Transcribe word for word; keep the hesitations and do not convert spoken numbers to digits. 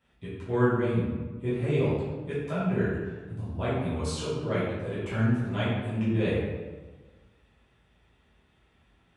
It poured rain, it hailed, it thundered, and the lightning was so bright that it turned the night into day.